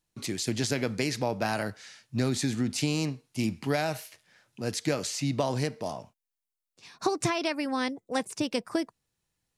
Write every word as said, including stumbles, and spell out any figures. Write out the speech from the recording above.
to. So just like a baseball batter knows his routine, deep breath, let's go. See ball, hit ball. Hold tight, everyone. Let's take a quick